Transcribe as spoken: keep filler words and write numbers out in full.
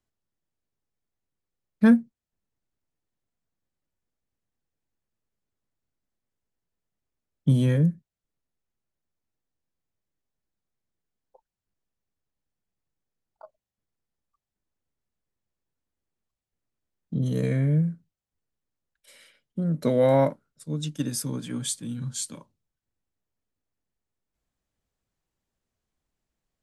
んいいえ。いいえ。ヒントは、掃除機で掃除をしていました。